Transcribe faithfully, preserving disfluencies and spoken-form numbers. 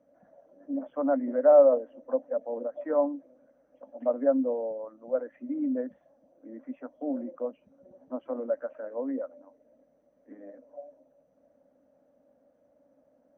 una zona liberada de su propia población, bombardeando lugares civiles, edificios públicos, no solo la Casa de Gobierno. Eh,